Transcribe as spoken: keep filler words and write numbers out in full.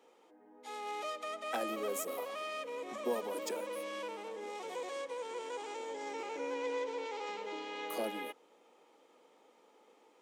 علیرضا باباجانی کاری